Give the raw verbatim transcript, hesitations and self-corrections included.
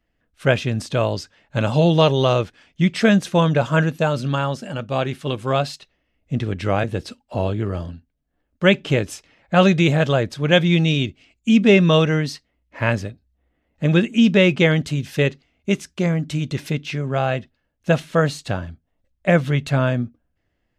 fresh installs, and a whole lot of love, you transformed one hundred thousand miles and a body full of rust into a drive that's all your own. Brake kits, L E D headlights, whatever you need, eBay Motors has it. And with eBay Guaranteed Fit, it's guaranteed to fit your ride the first time, every time.